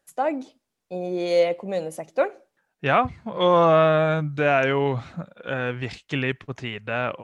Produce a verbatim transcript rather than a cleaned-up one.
dag i kommunesektoren. Ja, og det er jo eh, virkelig på tide